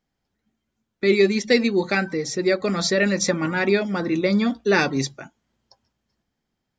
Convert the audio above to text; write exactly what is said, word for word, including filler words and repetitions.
Periodista y dibujante, se dio a conocer en el semanario madrileño La Avispa.